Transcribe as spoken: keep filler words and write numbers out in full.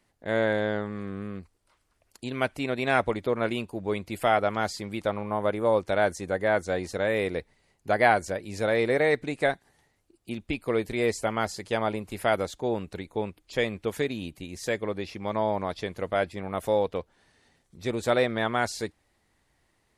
Ehm... Il Mattino di Napoli, torna l'incubo intifada, Hamas invitano una nuova rivolta, razzi da Gaza, Israele, da Gaza, Israele replica. Il Piccolo di Trieste, Hamas chiama all'intifada, scontri con cento feriti. Il Secolo diciannove, a centropagina una foto, Gerusalemme, Hamas